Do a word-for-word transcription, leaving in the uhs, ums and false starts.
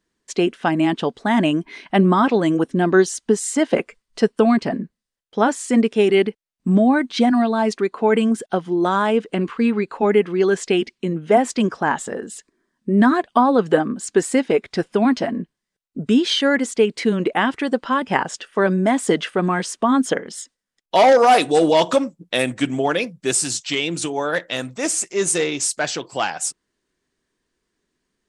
state financial planning and modeling with numbers specific to Thornton, plus syndicated more generalized recordings of live and pre-recorded real estate investing classes, not all of them specific to Thornton. Be sure to stay tuned after the podcast for a message from our sponsors. All right. Well, welcome and good morning. This is James Orr, and this is a special class.